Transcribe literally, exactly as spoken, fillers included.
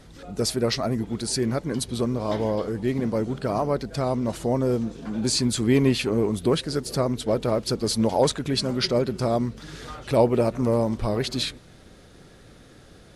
dass wir da schon einige gute Szenen hatten, insbesondere aber gegen den Ball gut gearbeitet haben, nach vorne ein bisschen zu wenig uns durchgesetzt haben, zweite Halbzeit das noch ausgeglichener gestaltet haben. Ich glaube, da hatten wir ein paar richtig